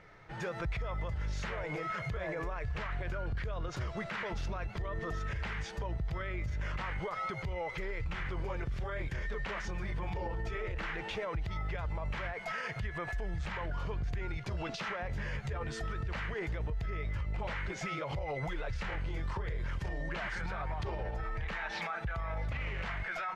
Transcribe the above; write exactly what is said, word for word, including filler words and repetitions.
To the cover, slanging, banging like rocket on colors. We close like brothers. He spoke braids. I rock the bald head, neither one afraid to bust and leave them all dead. In the county, he got my back, giving fools more hooks than he do a track. Down to split the wig of a pig. Punk, cause he a hog. We like Smokey and Craig. Fool, that's my dog. That's my dog.